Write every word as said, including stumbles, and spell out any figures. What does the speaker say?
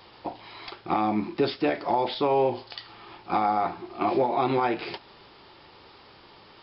Um, this deck also, uh, uh, well, unlike